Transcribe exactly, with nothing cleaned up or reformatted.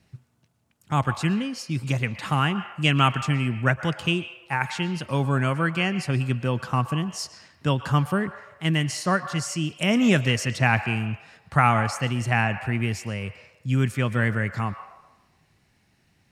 opportunities. You can get him time. You can get him an opportunity to replicate actions over and over again so he can build confidence, build comfort, and then start to see any of this attacking prowess that he's had previously. You would feel very, very confident.